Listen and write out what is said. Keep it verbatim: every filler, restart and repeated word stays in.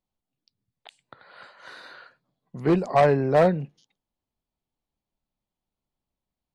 Will I learn?